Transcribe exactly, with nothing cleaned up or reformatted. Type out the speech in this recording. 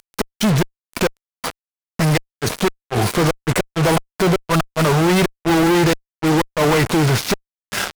for the because the light of it, we're not going to read it. We'll read it. We work our way through the